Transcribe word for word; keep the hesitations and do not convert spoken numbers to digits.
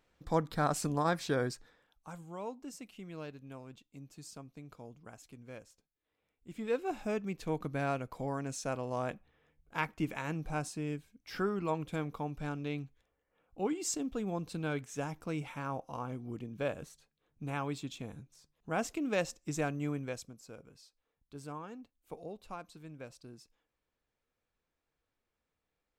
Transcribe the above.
podcasts and live shows, I've rolled this accumulated knowledge into something called Rask Invest. If you've ever heard me talk about a core and a satellite, active and passive, true long-term compounding, or you simply want to know exactly how I would invest, now is your chance. Rask Invest is our new investment service, designed for all types of investors.